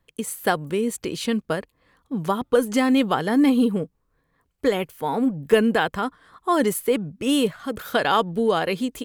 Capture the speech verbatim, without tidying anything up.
اس سب وے station پر واپس جانے والا نہیں ہوں۔ پلیٹ فارم گندا تھا اور اس سے بے حد خراب بو آ رہی تھی۔